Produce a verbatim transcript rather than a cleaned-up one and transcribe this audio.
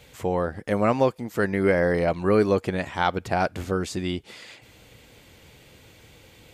for. And when I'm looking for a new area, I'm really looking at habitat diversity